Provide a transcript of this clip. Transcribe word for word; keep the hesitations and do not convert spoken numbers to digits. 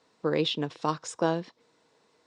of foxglove.